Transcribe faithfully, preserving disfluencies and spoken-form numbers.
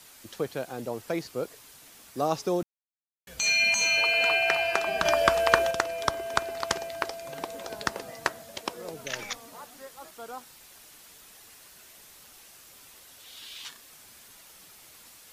Twitter and on Facebook. Last order. Well done. That's it, that's better.